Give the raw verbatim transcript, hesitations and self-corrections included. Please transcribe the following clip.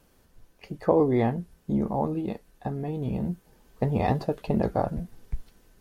Krikorian knew only Armenian when he entered kindergarten.